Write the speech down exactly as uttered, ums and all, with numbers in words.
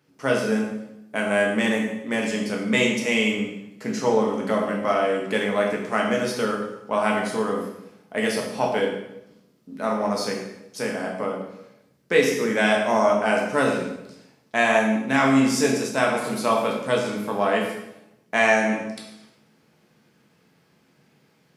president and then man- managing to maintain control over the government by getting elected prime minister while having sort of, I guess, a puppet, I don't want to say, say that, but basically that uh, as president. And now he's since established himself as president for life, and